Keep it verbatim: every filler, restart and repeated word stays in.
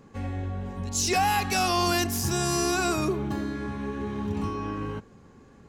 that you're going through.